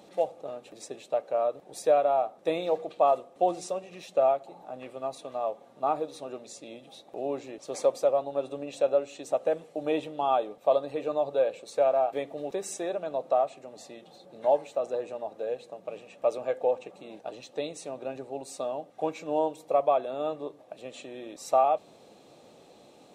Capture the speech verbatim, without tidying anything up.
importante de ser destacado. O Ceará tem ocupado posição de destaque a nível nacional na redução de homicídios. Hoje, se você observar números do Ministério da Justiça, até o mês de maio, falando em região Nordeste, o Ceará vem como terceira menor taxa de homicídios em nove estados da região Nordeste. Então, para a gente fazer um recorte aqui, a gente tem sim uma grande evolução. Continuamos trabalhando, a gente sabe